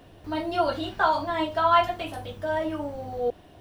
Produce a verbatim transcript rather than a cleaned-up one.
มันอยู่ที่โต๊ะไงก้อยมันติดสติกเกอร์อยู่